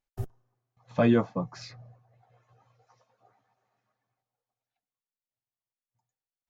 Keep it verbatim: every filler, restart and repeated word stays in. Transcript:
Firefox.